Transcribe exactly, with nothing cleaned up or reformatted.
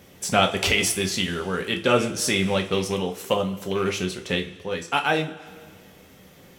It's not the case this year, where it doesn't seem like those little fun flourishes are taking place. I, I